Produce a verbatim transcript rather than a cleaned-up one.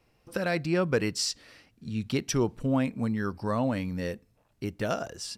that idea, but it's, you get to a point when you're growing that it does.